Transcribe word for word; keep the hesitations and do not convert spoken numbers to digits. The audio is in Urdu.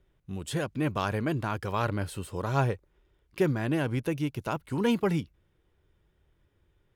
مجھے اپنے بارے میں ناگوار محسوس ہو رہا ہے کہ میں نے ابھی تک یہ کتاب کیوں نہیں پڑھی۔